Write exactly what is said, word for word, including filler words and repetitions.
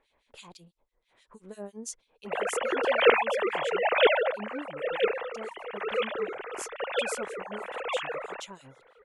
Caddy, who learns in her scanty levels of vision, innumerable death and dumb arts, to soften the affliction of her child